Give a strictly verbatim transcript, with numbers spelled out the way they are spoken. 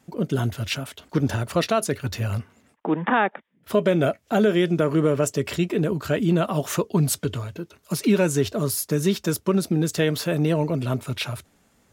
und Landwirtschaft. Guten Tag, Frau Staatssekretärin. Guten Tag. Frau Bender, alle reden darüber, was der Krieg in der Ukraine auch für uns bedeutet. Aus Ihrer Sicht, aus der Sicht des Bundesministeriums für Ernährung und Landwirtschaft.